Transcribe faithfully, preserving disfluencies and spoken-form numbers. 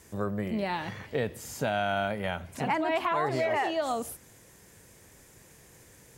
for me. Yeah. It's, uh, yeah. That's and the cow wears heels.